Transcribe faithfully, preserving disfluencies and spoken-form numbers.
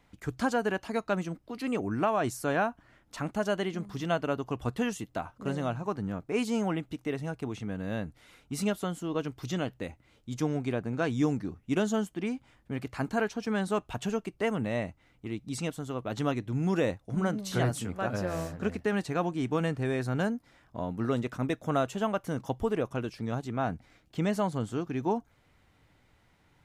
교타자들의 타격감이 좀 꾸준히 올라와 있어야 장타자들이 좀 부진하더라도 그걸 버텨줄 수 있다. 그런 네. 생각을 하거든요. 베이징 올림픽 때를 생각해 보시면은 이승엽 선수가 좀 부진할 때 이종욱이라든가 이용규 이런 선수들이 이렇게 단타를 쳐주면서 받쳐줬기 때문에 이승엽 선수가 마지막에 눈물에 홈런 음, 치지 않았습니까? 맞죠. 네. 그렇기 때문에 제가 보기에 이번엔 대회에서는 어, 물론 이제 강백호나 최정 같은 거포들의 역할도 중요하지만 김혜성 선수 그리고